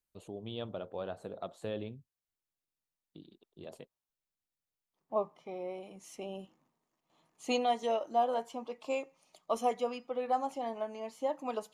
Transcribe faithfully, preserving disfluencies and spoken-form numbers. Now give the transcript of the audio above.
consumían para poder hacer upselling y, y así. Ok, sí. Sí, no, yo, la verdad, siempre que, o sea, yo vi programación en la universidad como en los